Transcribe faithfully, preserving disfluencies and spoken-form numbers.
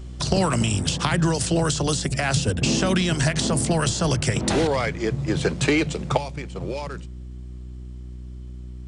chloramines, hydrofluorosilicic acid, sodium hexafluorosilicate. Fluoride, it is in tea, it's in coffee, it's in water. It's